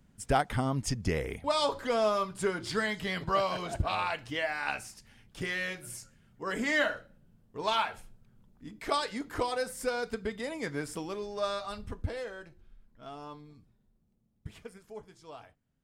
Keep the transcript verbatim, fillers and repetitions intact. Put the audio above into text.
dot com today. Welcome to Drinking Bros Podcast, kids. We're here. We're live. You caught you caught us uh, at the beginning of this a little uh, unprepared um, because it's fourth of July.